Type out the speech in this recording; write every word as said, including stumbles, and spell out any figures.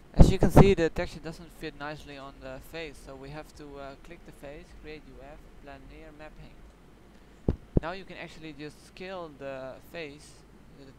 As you can see, the texture doesn't fit nicely on the face, so we have to uh, click the face, create U F, blend near mapping. Now you can actually just scale the face with the